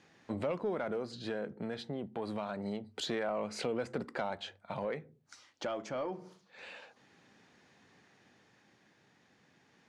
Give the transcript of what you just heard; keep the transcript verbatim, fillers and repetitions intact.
Velkou radost, že dnešní pozvání přijal Silvestr Tkáč. Ahoj. Čau, čau.